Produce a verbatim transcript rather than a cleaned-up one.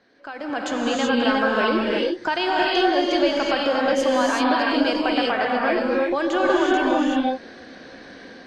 கடு மற்றும் மீனவ கிராமங்களில் கரையோரத்தில் நிறுத்தி வைக்கப்பட்டிருந்த சுமார் ஐம்பதுக்கும் மேற்பட்ட படகுகள் ஒன்றோடு ஒன்று